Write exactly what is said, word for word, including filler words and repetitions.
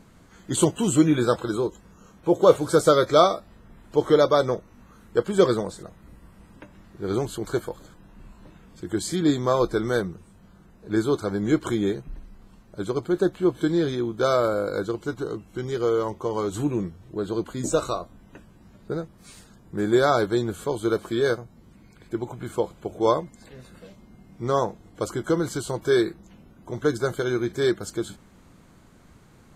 Ils sont tous venus les uns après les autres. Pourquoi il faut que ça s'arrête là, pour que là-bas, non? Il y a plusieurs raisons à cela. Des raisons qui sont très fortes. C'est que si les Imaot elles-mêmes, les autres avaient mieux prié, elles auraient peut-être pu obtenir Yehuda, elles auraient peut-être obtenir encore Zvouloun, ou elles auraient pris Issachar. Mais Léa avait une force de la prière qui était beaucoup plus forte. Pourquoi? Non, parce que comme elle se sentait complexe d'infériorité, parce qu'elle